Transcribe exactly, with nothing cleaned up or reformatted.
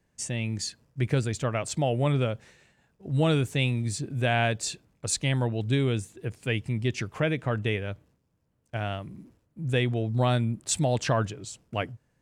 things because they start out small. One of the one of the things that a scammer will do is if they can get your credit card data, um, they will run small charges, like